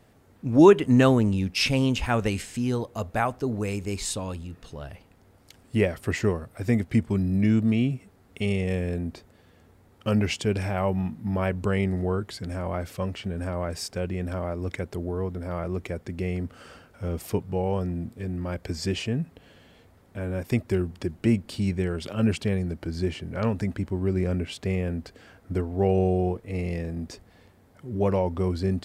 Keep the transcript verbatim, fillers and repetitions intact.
Would knowing you change how they feel about the way they saw you play? Yeah, for sure. I think if people knew me and understood how my brain works and how I function and how I study and how I look at the world and how I look at the game of football and in my position. And I think the the big key there is understanding the position. I don't think people really understand the role and what all goes into